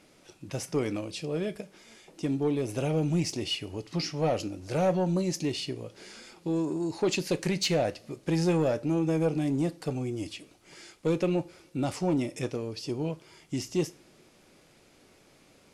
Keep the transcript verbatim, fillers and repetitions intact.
достойного человека, тем более здравомыслящего. Вот уж важно, здравомыслящего. Хочется кричать, призывать, но, наверное, не к кому и нечему. Поэтому на фоне этого всего, естественно,